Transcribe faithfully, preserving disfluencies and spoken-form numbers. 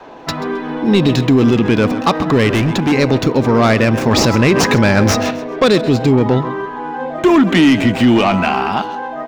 Needed to do a little bit of upgrading to be able to override M four seventy-eight's commands, but it was doable. Don't be Kikiwana.